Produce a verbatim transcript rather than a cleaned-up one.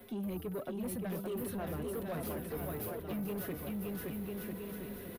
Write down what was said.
की है कि वो अगले से Indian fit Indian fit Indian fit